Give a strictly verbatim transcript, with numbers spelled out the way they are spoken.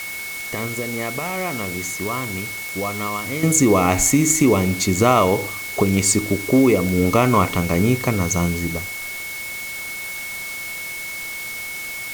Tanzania bara na visiwani wanawaenzi waasisi wa nchi zao kwenye sikukuu ya muungano wa Tanganyika na Zanzibar.